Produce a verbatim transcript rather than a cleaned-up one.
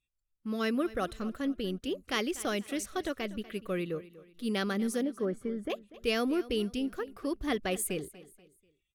মই মোৰ প্ৰথমখন পেইণ্টিং কালি ছয়ত্ৰিছ শ টকাত বিক্ৰী কৰিলোঁ। কিনা মানুহজনে কৈছিল যে তেওঁ মোৰ পেইণ্টিংখন খুব ভাল পাইছিল।